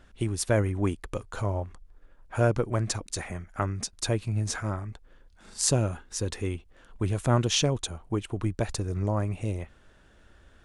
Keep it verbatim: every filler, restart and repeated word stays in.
He was very weak but calm. Herbert went up to him and, taking his hand, "Sir," said he, "we have found a shelter which will be better than lying here."